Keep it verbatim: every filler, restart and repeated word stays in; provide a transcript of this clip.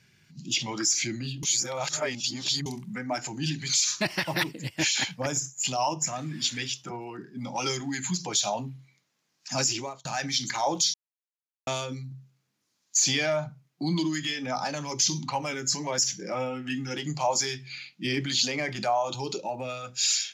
Ich mache das für mich sehr attraktiv, wenn meine Familie mitschaut, weil es zu laut sind. Ich möchte da in aller Ruhe Fußball schauen. Also ich war auf der heimischen Couch. Ähm, sehr unruhige, eine eineinhalb Stunden kann man nicht sagen, weil es äh, wegen der Regenpause erheblich länger gedauert hat. Aber